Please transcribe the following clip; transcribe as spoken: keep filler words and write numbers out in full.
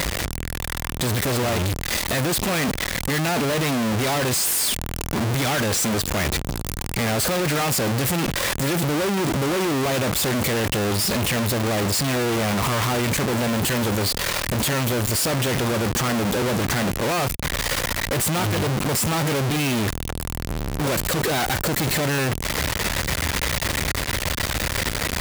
Just because, like, at this point, you're not letting the artists be artists at this point. You know, it's kind of what Jerron said. Different, the, the way you the way you light up certain characters in terms of like the scenery and how, how you interpret them in terms of this, in terms of the subject of what they're trying to what they're trying to pull off. It's not gonna it's not gonna be what cook, uh, a cookie cutter